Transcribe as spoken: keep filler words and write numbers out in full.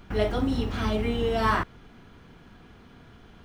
แล้วก็มีพายเรือ